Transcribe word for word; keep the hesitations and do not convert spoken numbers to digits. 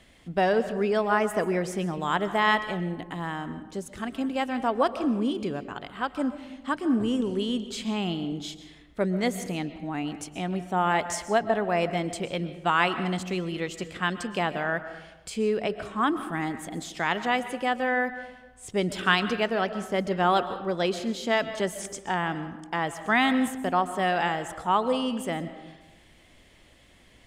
both realized that we were seeing a lot of that, and um, just kind of came together and thought, what can we do about it? How can, how can we lead change from this standpoint? And we thought, what better way than to invite ministry leaders to come together to a conference and strategize together, spend time together, like you said, develop relationship just um, as friends, but also as colleagues. And